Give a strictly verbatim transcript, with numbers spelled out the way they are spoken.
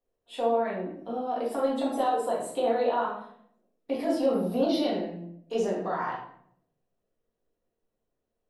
Sure. And uh, if something jumps out that's like scary, ah, because your vision isn't bright.